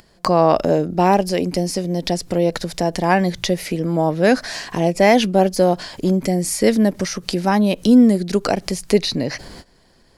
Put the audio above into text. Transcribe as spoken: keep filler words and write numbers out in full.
Jako bardzo intensywny czas projektów teatralnych czy filmowych, ale też bardzo intensywne poszukiwanie innych dróg artystycznych.